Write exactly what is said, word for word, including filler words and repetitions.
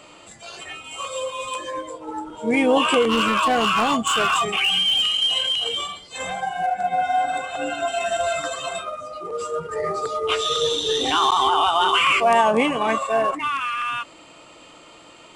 Relocate his entire bone structure. Wow, he didn't like that.